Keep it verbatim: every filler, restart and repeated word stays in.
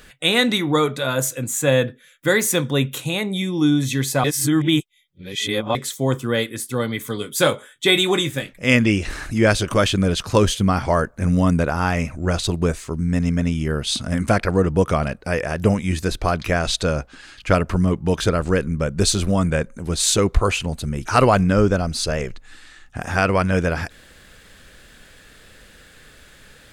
Andy wrote to us and said, very simply, can you lose yourself? This Ruby six four through eight is throwing me for a loop. So, J D, what do you think? Andy, you asked a question that is close to my heart and one that I wrestled with for many, many years. In fact, I wrote a book on it. I, I don't use this podcast to try to promote books that I've written, but this is one that was so personal to me. How do I know that I'm saved? How do I know that I...